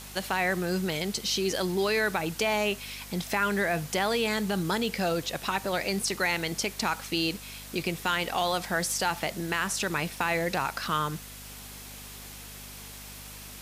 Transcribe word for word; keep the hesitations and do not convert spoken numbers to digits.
the FIRE movement. She's a lawyer by day and founder of Deli-Ann the Money Coach, a popular Instagram and TikTok feed. You can find all of her stuff at master my fire dot com.